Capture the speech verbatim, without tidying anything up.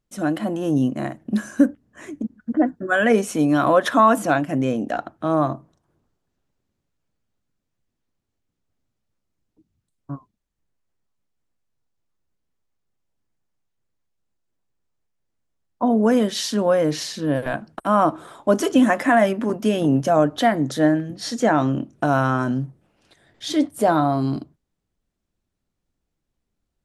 喜欢看电影哎，你喜欢看什么类型啊？我超喜欢看电影的。嗯，嗯哦，我也是，我也是。嗯，我最近还看了一部电影叫《战争》，是讲，嗯、是讲